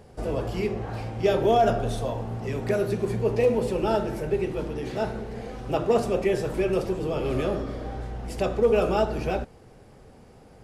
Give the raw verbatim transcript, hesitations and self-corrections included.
Estou aqui e agora, pessoal, eu quero dizer que eu fico até emocionado de saber que a gente vai poder ajudar. Na próxima terça-feira nós temos uma reunião, está programado já.